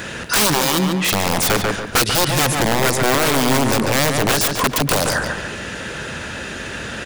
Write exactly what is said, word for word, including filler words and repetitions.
"I mean," she answered, "that he'd have more authority than all the rest put together."